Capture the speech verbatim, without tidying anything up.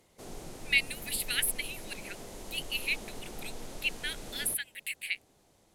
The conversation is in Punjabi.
ਮੈਨੂੰ ਵਿਸ਼ਵਾਸ ਨਹੀਂ ਹੋ ਰਿਹਾ ਕਿ ਇਹ ਟੂਰ ਗਰੁੱਪ ਕਿੰਨਾ ਅਸੰਗਠਿਤ ਹੈ।